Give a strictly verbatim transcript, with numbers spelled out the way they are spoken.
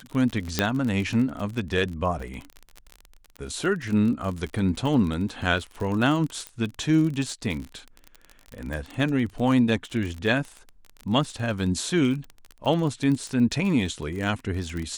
subsequent examination of the dead body. The surgeon of the cantonment has pronounced the two distinct, and that Henry Poindexter's death must have ensued almost instantaneously after his receipt